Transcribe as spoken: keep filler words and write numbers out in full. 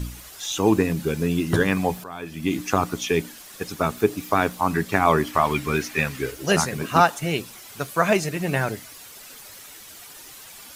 so damn good. And then you get your animal fries, you get your chocolate shake. It's about fifty-five hundred calories probably, but it's damn good. It's Listen, hot take. The fries at In-N-Out are